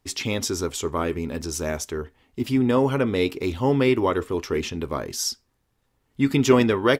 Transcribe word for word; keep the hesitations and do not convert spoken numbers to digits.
chances of surviving a disaster if you know how to make a homemade water filtration device. You can join the Rec